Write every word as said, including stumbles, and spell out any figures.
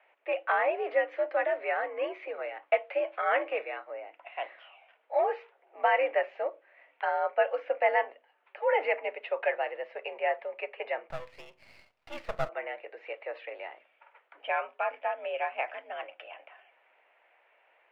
ਤੇ ਆਏ ਵੀ ਜਦੋਂ ਤੁਹਾਡਾ ਵਿਆਹ ਨਹੀਂ ਸੀ ਹੋਇਆ, ਇੱਥੇ ਆਣ ਕੇ ਵਿਆਹ ਹੋਇਆ। ਹਾਂਜੀ। ਉਸ ਬਾਰੇ ਦੱਸੋ, ਪਰ ਉਸ ਤੋਂ ਪਹਿਲਾਂ ਥੋੜਾ ਜਿਹਾ ਆਪਣੇ ਪਿਛੋਕੜ ਬਾਰੇ ਦੱਸੋ। ਇੰਡੀਆ ਤੋਂ ਕਿੱਥੇ ਜੰਮਪਲ ਸੀ, ਕੀ ਸਬਬ ਬਣਿਆ ਕਿ ਤੁਸੀਂ ਇੱਥੇ ਆਸਟ੍ਰੇਲੀਆ ਆਏ? ਜੰਮਪਲ ਤਾਂ ਮੇਰਾ ਹੈਗਾ ਨਾਨਕਿਆਂ ਦਾ।